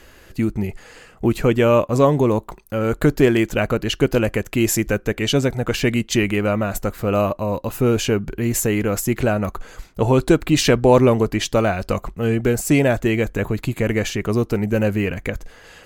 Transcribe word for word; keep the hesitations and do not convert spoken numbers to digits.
jutni. Úgyhogy a, az angolok kötéllétrákat és köteleket készítettek, és ezeknek a segítségével másztak fel a, a, a felsőbb részeire a sziklának, ahol több kisebb barlangot is találtak, amikben szénát égettek, hogy kikergessék az ottani denevéreket.